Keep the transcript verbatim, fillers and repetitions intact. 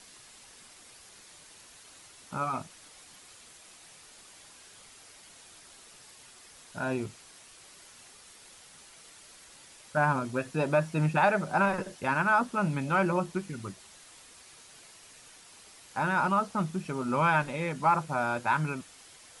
اه. ايوه فاهمك، بس بس مش عارف انا، يعني انا اصلا من النوع اللي هو السوشيبل. انا انا اصلا سوشيبل، اللي هو يعني ايه، بعرف اتعامل